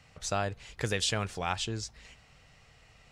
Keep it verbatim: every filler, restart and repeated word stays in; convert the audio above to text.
side because they've shown flashes.